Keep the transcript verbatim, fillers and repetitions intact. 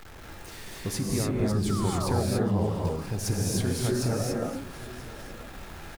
The C P R business reporter Sarah Hall has submitted certified